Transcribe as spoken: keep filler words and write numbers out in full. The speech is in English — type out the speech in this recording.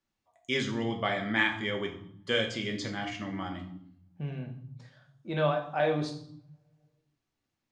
is ruled by a mafia with dirty international money. Hmm. You know, I, I was